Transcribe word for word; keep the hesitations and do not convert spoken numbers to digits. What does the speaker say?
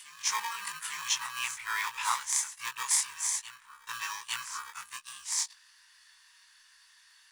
Trouble and confusion in the imperial palace of Theodosius, the Middle Emperor of the East.